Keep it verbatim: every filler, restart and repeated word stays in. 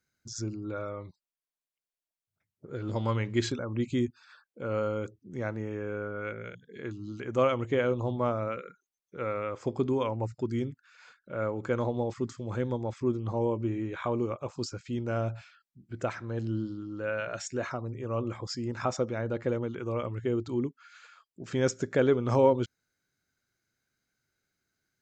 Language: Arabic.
ال- اللي هم من الجيش الامريكي. آه، يعني آه، الاداره الامريكيه قالوا ان هم آه، فقدوا او مفقودين. آه، وكانوا هم المفروض في مهمه، المفروض ان هو بيحاولوا يوقفوا سفينه بتحمل آه، اسلحه من ايران للحوثيين، حسب يعني ده كلام الاداره الامريكيه بتقوله. وفي ناس تتكلم ان هو مش